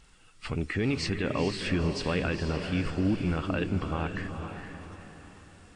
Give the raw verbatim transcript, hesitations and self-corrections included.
Von Königshütte aus führen zwei Alternativrouten nach Altenbrak.